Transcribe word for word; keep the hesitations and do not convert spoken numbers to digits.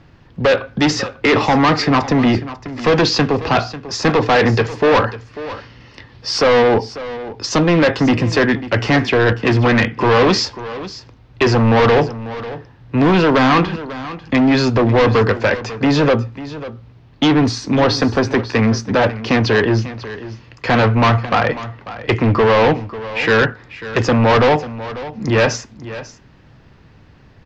But these eight hallmarks can often be further simpli simplified into four. So something that can be considered a cancer is when it grows, is immortal, moves around, and uses the Warburg effect. These are the even more simplistic things that cancer is kind of marked by. It can grow, sure. It's immortal, yes.